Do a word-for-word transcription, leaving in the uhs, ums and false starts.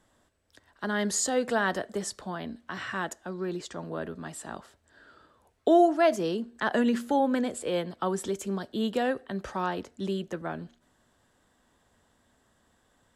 And I am so glad at this point I had a really strong word with myself. Already, at only four minutes in, I was letting my ego and pride lead the run.